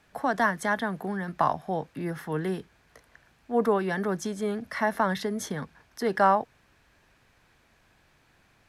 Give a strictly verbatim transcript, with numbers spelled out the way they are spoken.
扩大家政工人保护与福利。物主援助基金开放申请，最高